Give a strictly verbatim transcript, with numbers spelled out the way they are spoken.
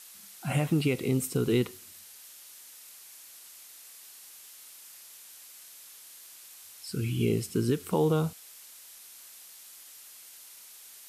I haven't yet installed it. So here is the zip folder.